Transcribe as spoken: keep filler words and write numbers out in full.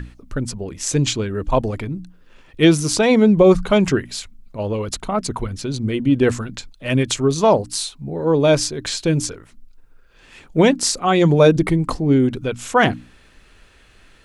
the principle essentially Republican, is the same in both countries, although its consequences may be different and its results more or less extensive. Whence I am led to conclude that France